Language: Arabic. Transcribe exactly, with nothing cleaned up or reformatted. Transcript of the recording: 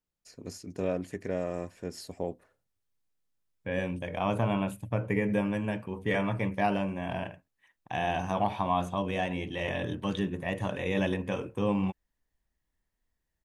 بس انت بقى الفكرة في الصحاب. فهمتك. عامة أنا استفدت جدا منك، وفي أماكن فعلا آه، آه، هروحها مع أصحابي، يعني اللي هي البادجت بتاعتها قليلة اللي أنت قلتهم.